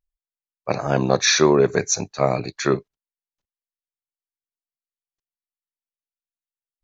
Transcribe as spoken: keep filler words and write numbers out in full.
But I'm not sure if it's entirely true.